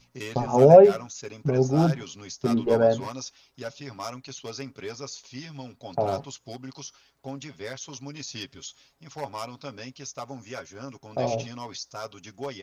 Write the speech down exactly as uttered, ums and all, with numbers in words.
Eles alegaram ser empresários no estado do Amazonas e afirmaram que suas empresas firmam contratos públicos com diversos municípios. Informaram também que estavam viajando com destino ao estado de Goiás.